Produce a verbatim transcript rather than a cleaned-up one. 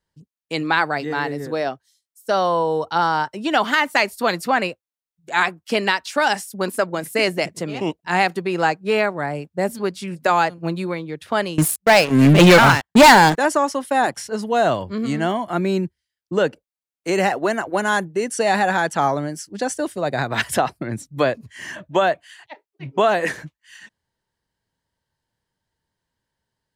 in my right yeah, mind yeah, as yeah. well. So, uh, you know, hindsight's twenty twenty. I cannot trust when someone says that to me. Yeah. I have to be like, yeah, right. That's what you thought when you were in your twenties. Right. Mm-hmm. And you're not. Yeah. That's also facts as well. Mm-hmm. You know, I mean, look, it had when when I did say I had a high tolerance, which I still feel like I have a high tolerance, but but but